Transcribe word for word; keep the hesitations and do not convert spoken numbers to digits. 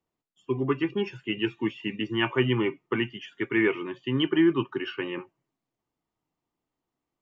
Сугубо технические дискуссии без необходимой политической приверженности не приведут к решениям.